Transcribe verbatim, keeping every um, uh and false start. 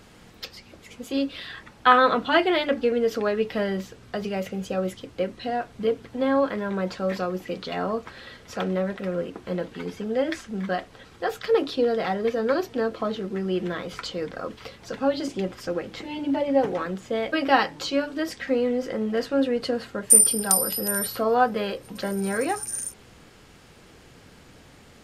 as you guys can see. Um, I'm probably gonna end up giving this away because, as you guys can see, I always get dip, dip nail, and on my toes I always get gel. So I'm never gonna really end up using this. But that's kind of cute that they added this. I know this nail polish is really nice too, though. So I'll probably just give this away to anybody that wants it. We got two of these creams, and this one's retails for fifteen dollars, and they're Sola de Janeiro.